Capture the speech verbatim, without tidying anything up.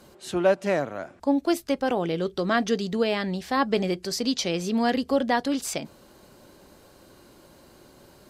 sulla terra. Con queste parole, l'otto maggio di due anni fa, Benedetto sedicesimo ha ricordato il Sen.